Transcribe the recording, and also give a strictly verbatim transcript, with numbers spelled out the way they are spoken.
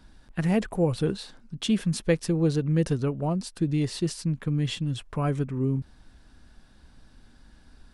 At headquarters, the Chief Inspector was admitted at once to the Assistant Commissioner's private room.